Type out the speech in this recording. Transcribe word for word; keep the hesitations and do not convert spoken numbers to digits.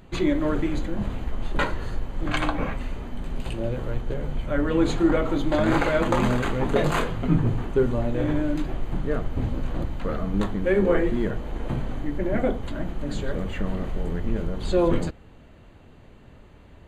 At Northeastern. Um, Is that it right there? I really screwed up his mind badly. Is that it right there? Third line. And yeah. But I'm looking anyway, for here. You can have it. All right. Thanks, Jerry. So it's showing up over here. That's so.